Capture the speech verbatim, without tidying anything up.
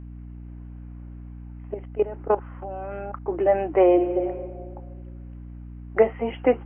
Respira profundo cu blândețe. Găsește